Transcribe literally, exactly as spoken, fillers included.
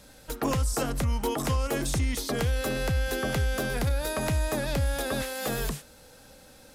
واسط رو بخور شیشه